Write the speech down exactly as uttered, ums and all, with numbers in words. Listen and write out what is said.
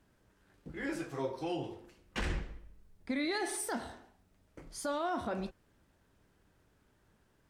Grüße, Frau Kohl. Grüße, Sache mit